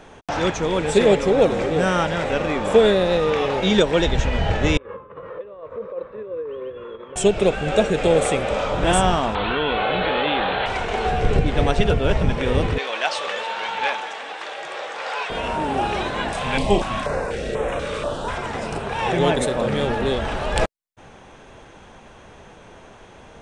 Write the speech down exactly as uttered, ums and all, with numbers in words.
ocho goles. Sí, ocho goles. No, no, terrible. Fue... Y los goles que yo me perdí. Pero fue un partido de... Nosotros puntaje todos cinco. No, boludo, increíble. Y Tomasito todo esto metió dos, tres golazos, no se puede creer. Me empuja. Qué mal que se comió, boludo.